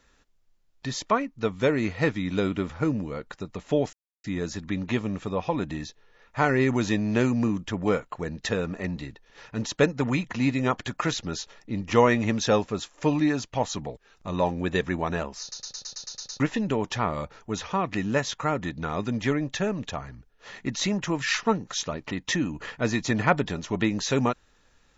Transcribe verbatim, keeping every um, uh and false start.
Despite the very heavy load of homework that the fourth years had been given for the holidays, Harry was in no mood to work when term ended, and spent the week leading up to Christmas enjoying himself as fully as possible, along with everyone else. Gryffindor Tower was hardly less crowded now than during term time. It seemed to have shrunk slightly, too, as its inhabitants were being so much